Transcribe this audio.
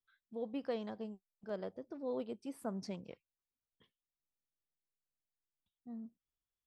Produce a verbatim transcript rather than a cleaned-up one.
वो भी कहीं ना कहीं गलत है, तो वो ये चीज समझेंगे। हम्म।